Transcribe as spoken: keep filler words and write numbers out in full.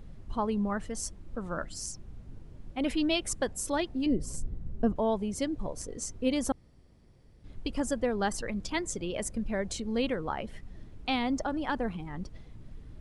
polymorphous perverse. And if he makes but slight use of all these impulses, it is because of their lesser intensity as compared to later life, and, on the other hand,